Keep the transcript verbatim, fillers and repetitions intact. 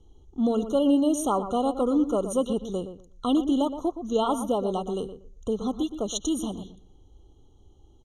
मोलकरणीने सावकाराकडून कर्ज घेतले आणि तिला खूप व्याज द्यावे लागले तेव्हा ती कष्टी झाली.